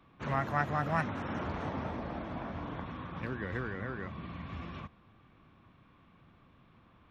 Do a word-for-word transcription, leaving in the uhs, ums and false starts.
Come on, come on, come on, come on. Here we go, here we go, here we go.